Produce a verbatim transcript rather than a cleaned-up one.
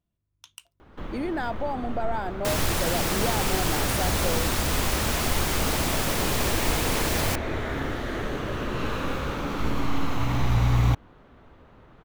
iri na abụọ mụbara anọ pụtara iri anọ na asatọ.